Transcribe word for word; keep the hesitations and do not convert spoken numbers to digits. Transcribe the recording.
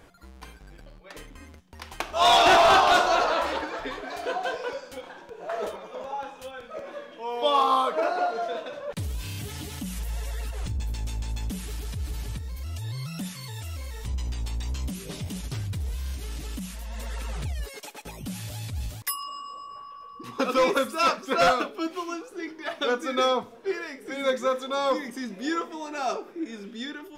Put the lipstick stop, down. Stop. Put the lipstick down. That's Phoenix. enough. Phoenix. Phoenix, that's enough. Phoenix, he's beautiful enough. He's beautiful.